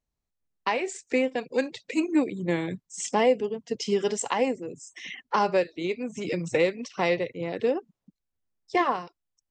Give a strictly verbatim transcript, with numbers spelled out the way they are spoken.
Eisbären und Pinguine, zwei berühmte Tiere des Eises. Aber leben sie im selben Teil der Erde? Ja,